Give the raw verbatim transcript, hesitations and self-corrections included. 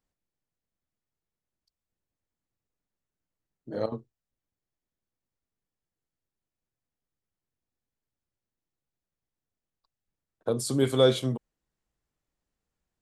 Ja, kannst du mir vielleicht ein